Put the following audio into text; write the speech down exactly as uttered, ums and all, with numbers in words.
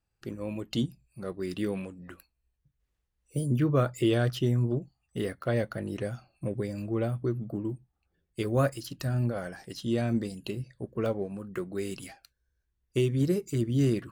bino omuti nga bw'eri omuddo. Enjuba eya kyenvu eyakaayakanira mu bwengula bw'eggulu ewa ekitangaala ekiyamba ente okulaba omuddo gw'erya. Ebire ebyeru